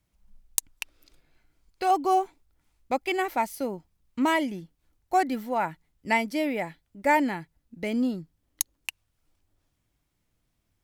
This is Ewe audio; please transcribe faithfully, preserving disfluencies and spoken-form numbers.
Togo, Burkina Faso, Mali, Côte d'Ivoire, Nigeria, Ghana, Benin.